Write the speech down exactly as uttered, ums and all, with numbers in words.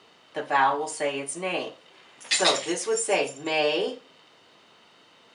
The vowel will say its name. So this would say may,